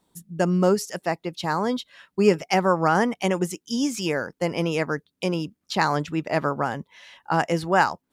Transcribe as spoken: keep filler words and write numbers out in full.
the most effective challenge we have ever run. And it was easier than any ever, any challenge we've ever run uh, as well.